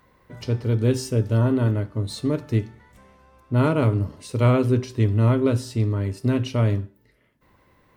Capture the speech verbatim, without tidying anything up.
četrdeset dana nakon smrti, naravno s različitim naglascima i značajem,